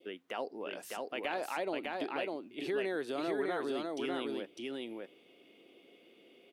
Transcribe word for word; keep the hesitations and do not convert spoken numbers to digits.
They dealt with. They dealt like with. I, I don't. Like I, do, I don't. Here like, in Arizona, here we're in not Arizona, really we're not really dealing with.